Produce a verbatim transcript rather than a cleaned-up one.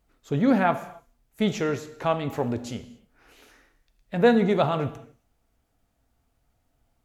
So you have features coming from the team. And then you give one hundred